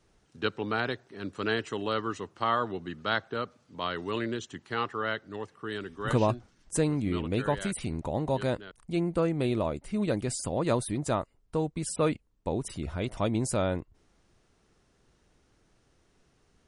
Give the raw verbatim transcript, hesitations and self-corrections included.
Diplomatic and financial levers of power will be backed up by willingness to counteract North Korean aggression. 佢話，正如美國之前講過嘅，應對未來挑釁嘅所有選擇都必須保持喺台面上。